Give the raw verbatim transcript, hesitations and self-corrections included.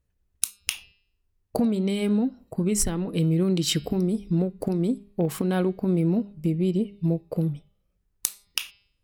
kumi n'emu kubisamu emirundi kikumi mu kkumi ofuna lukumi mu bibiri mu kkumi.